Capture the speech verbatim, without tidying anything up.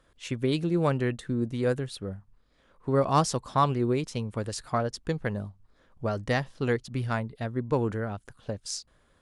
She vaguely wondered who the others were, who were also calmly waiting for the Scarlet Pimpernel, while death lurked behind every boulder of the cliffs.